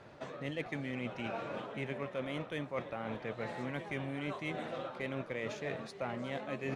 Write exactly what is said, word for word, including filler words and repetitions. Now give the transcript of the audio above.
Nelle community il reclutamento è importante perché una community che non cresce stagna ed è